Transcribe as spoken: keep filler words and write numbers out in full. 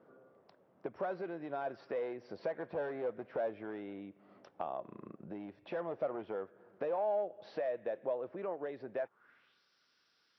The President of the United States, the Secretary of the Treasury, um, the Chairman of the Federal Reserve, they all said that, well, if we don't raise the debt